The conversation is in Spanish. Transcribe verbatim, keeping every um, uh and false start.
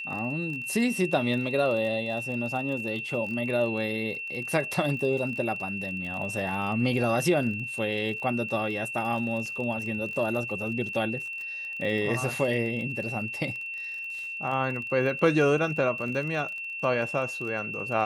Aún, sí, sí, también me gradué ahí hace unos años. De hecho, me gradué exactamente durante la pandemia. O sea, mi graduación fue cuando todavía estábamos como haciendo todas las cosas virtuales. Eh, eso Ah, fue interesante. ay, no puede ser. Pues yo durante la pandemia todavía estaba estudiando, o sea,